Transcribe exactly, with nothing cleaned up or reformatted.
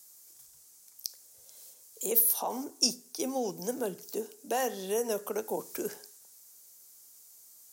Jeg fant ikke modne møltu, bare nøklekortu.